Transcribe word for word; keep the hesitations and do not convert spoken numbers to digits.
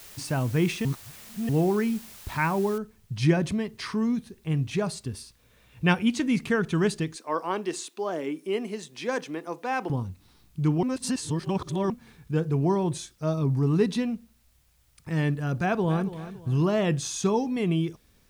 salvation, glory, power, judgment, truth, and justice. Now, each of these characteristics are on display in his judgment of Babylon. The, the, the world's uh, religion and uh, Babylon, Babylon led so many